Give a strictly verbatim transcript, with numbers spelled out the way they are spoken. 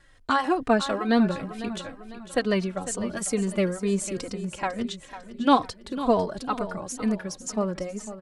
"I hope I shall remember in future," said Lady Russell as soon as they were reseated in the carriage, "not to call at Uppercross in the Christmas holidays.